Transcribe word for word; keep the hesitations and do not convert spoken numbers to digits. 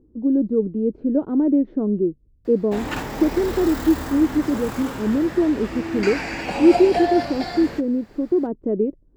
গুলো যোগ দিয়েছিল আমাদের সঙ্গে এবং সেখানকার একটি স্কুল থেকে যখন আমন্ত্রণ এসেছিল তৃতীয় থেকে ষষ্ঠ শ্রেণীর ছোট বাচ্চাদের